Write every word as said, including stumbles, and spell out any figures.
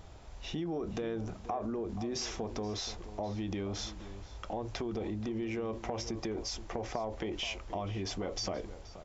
He would then upload these photos or videos onto the individual prostitute's profile page on his website.